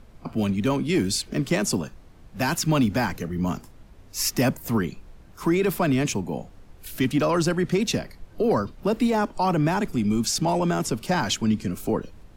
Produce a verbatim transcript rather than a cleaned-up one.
one you don't use and cancel it. That's money back every month. Step three. Create a financial goal. fifty dollars every paycheck. Or let the app automatically move small amounts of cash when you can afford it.